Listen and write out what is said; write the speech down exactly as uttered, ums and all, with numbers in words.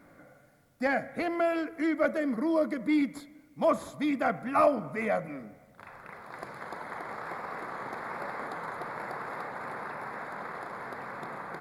Der Himmel über dem Ruhrgebiet muss wieder blau werden.